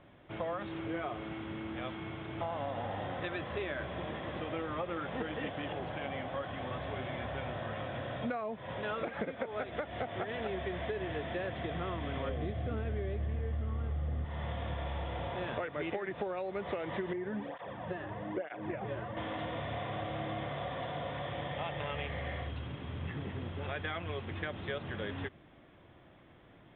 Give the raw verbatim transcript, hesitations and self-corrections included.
Forest? Yeah. Yep. Oh. If it's here. So there are other crazy people standing in parking lots waving antennas around. No. No, there's people like Randy who can sit at a desk at home and work. Do you still have your egg beaters and all that stuff? Yeah. All right, my forty-four elements on two meters? That. That, yeah. yeah. Hot, honey. I downloaded the Keps yesterday, too.